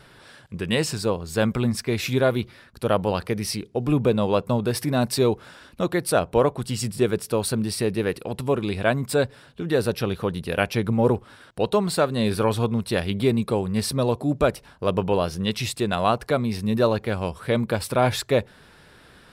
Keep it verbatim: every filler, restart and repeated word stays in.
Dnes zo Zemplínskej Šíravy, ktorá bola kedysi obľúbenou letnou destináciou, no keď sa po roku devätnásťstoosemdesiatdeväť otvorili hranice, ľudia začali chodiť radšej k moru. Potom sa v nej z rozhodnutia hygienikov nesmelo kúpať, lebo bola znečistená látkami z nedalekého Chemka Strážske.